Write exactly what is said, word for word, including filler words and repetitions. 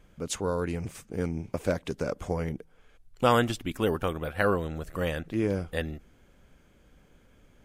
habits were already in, in effect at that point. Well, and just to be clear, we're talking about heroin with Grant. Yeah. And